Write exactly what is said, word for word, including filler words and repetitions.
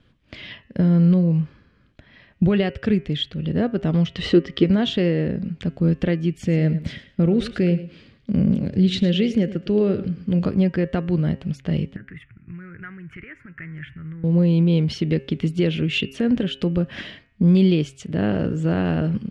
ну, более открытой, что ли, да, потому что все-таки в нашей такой традиции русской личная жизнь — это то, ну, как некое табу на этом стоит. То есть мы, нам интересно, конечно, но мы имеем в себе какие-то сдерживающие центры, чтобы не лезть, да, за